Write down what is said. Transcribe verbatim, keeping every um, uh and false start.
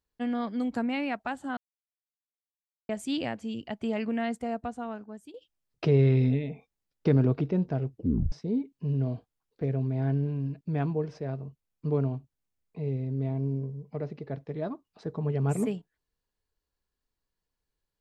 No, no, nunca me había pasado así, así, ¿a ti alguna vez te había pasado algo así? Que, que me lo quiten tal cual, sí, no, pero me han, me han bolseado. Bueno, eh, me han, ahora sí que cartereado, no sé cómo llamarlo. Sí.